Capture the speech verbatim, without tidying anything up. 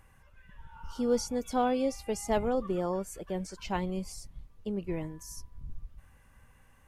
He was notorious for several bills against the Chinese immigrants.